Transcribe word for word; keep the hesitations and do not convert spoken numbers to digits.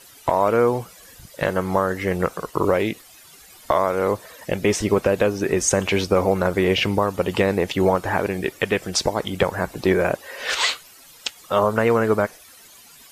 auto and a margin right auto, and basically what that does is centers the whole navigation bar. But again, if you want to have it in a different spot, you don't have to do that. Um, now you want to go back